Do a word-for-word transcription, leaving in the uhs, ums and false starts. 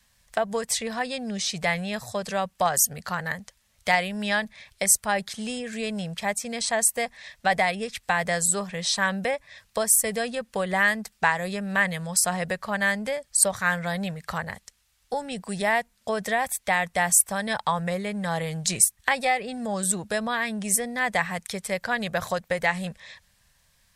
و بطری‌های نوشیدنی خود را باز می‌کنند. در این میان اسپایک لی روی نیمکتی نشسته و در یک بعد از ظهر شنبه با صدای بلند برای من مصاحبه کننده سخنرانی می‌کند. او می‌گوید قدرت در دستان عامل نارنجی است. اگر این موضوع به ما انگیزه ندهد که تکانی به خود بدهیم